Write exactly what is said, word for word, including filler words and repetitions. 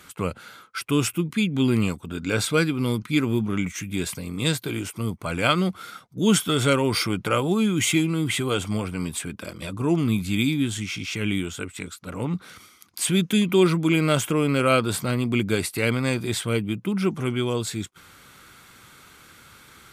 что ступить было некуда. Для свадебного пира выбрали чудесное место, лесную поляну, густо заросшую травой и усеянную всевозможными цветами. Огромные деревья защищали ее со всех сторон. Цветы тоже были настроены радостно, они были гостями на этой свадьбе. Тут же пробивался из